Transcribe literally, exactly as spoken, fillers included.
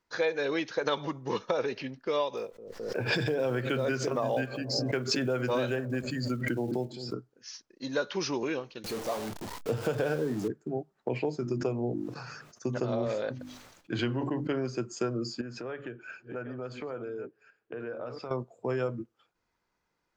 traîne, oui, il traîne un bout de bois avec une corde. Avec le dessin d'idée fixe, comme s'il avait ouais. déjà idée fixe depuis longtemps, tu sais. Il l'a toujours eu, hein, quelque part. Exactement. Franchement, c'est totalement, c'est totalement. Ah, ouais. J'ai beaucoup aimé cette scène aussi. C'est vrai que l'animation, elle est, elle est assez incroyable.